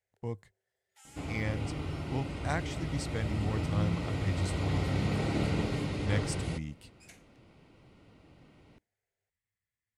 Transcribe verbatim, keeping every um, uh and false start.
book, and we'll actually be spending more time on pages forty-three next week.